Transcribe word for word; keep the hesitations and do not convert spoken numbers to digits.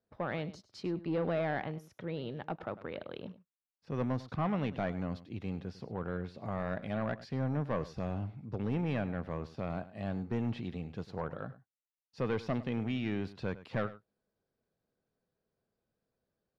important to be aware and screen appropriately. So the most commonly diagnosed eating disorders are anorexia nervosa, bulimia nervosa, and binge eating disorder. So there's something we use to characterize